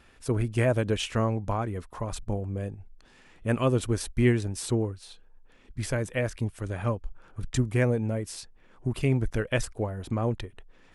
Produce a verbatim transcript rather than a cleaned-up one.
So he gathered a strong body of crossbow men, and others with spears and swords, besides asking for the help of two gallant knights who came with their esquires mounted,